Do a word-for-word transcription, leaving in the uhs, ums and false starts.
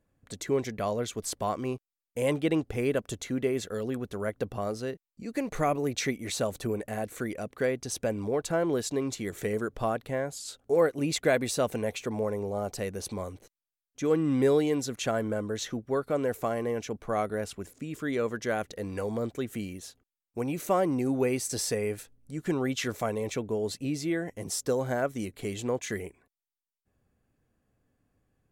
to two hundred dollars with SpotMe and getting paid up to two days early with direct deposit, you can probably treat yourself to an ad-free upgrade to spend more time listening to your favorite podcasts, or at least grab yourself an extra morning latte this month. Join millions of Chime members who work on their financial progress with fee-free overdraft and no monthly fees. When you find new ways to save, you can reach your financial goals easier and still have the occasional treat.